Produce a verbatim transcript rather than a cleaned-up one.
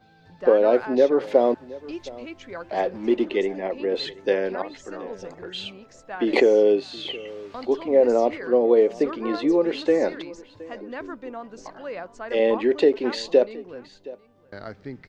but I've never found at mitigating that risk than entrepreneurial thinkers. Because looking at an entrepreneurial way of thinking is you understand, and you're taking steps. I think